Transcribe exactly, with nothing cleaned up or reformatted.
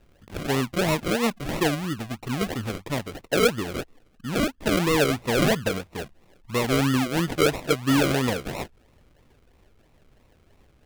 So in fact, I have to show you that the Commission has accomplished all this, not primarily for our benefit, but in the interest of the Illinois.